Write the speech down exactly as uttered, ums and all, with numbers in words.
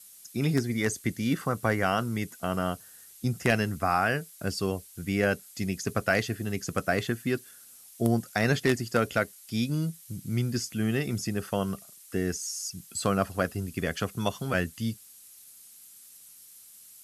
Ähnliches wie die S P D vor ein paar Jahren mit einer internen Wahl, also wer die nächste Parteichefin, der nächste Parteichef wird. Und einer stellt sich da klar gegen Mindestlöhne im Sinne von, das sollen einfach weiterhin die Gewerkschaften machen, weil die